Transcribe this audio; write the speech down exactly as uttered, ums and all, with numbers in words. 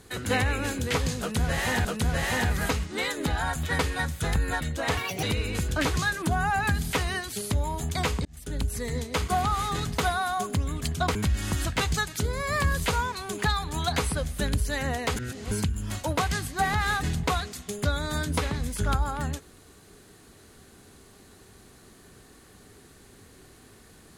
Apparently, nothing, nothing, nothing, nothing, apparently. A human worth is so inexpensive. Goes the root of to pick the tears from countless offenses. What is left but guns and scars?